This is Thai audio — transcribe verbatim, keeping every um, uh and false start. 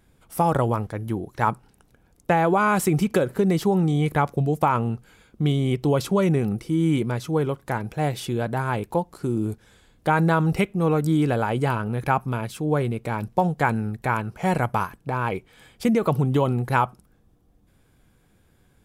เฝ้าระวังกันอยู่ครับแต่ว่าสิ่งที่เกิดขึ้นในช่วงนี้ครับคุณผู้ฟังมีตัวช่วยหนึ่งที่มาช่วยลดการแพร่เชื้อได้ก็คือการนำเทคโนโลยีหลายๆอย่างนะครับมาช่วยในการป้องกันการแพร่ระบาดได้เช่นเดียวกับหุ่นยนต์ครับ